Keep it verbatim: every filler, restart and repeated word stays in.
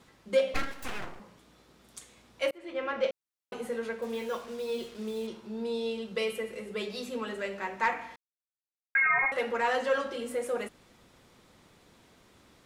The After. Este se llama The After y se los recomiendo mil, mil, mil veces. Es bellísimo, les va a encantar. Temporadas yo lo utilicé sobre